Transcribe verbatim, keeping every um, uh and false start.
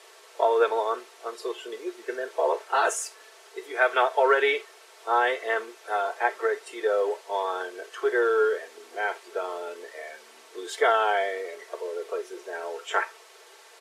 follow them along on social media. You can then follow us if you have not already. I am uh, at Greg Tito on Twitter and Mastodon and Blue Sky and a couple other places now. We're trying,